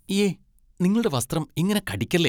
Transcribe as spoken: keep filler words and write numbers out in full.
ഇയ്യേ, നിങ്ങളുടെ വസ്ത്രം ഇങ്ങനെ കടിക്കല്ലേ.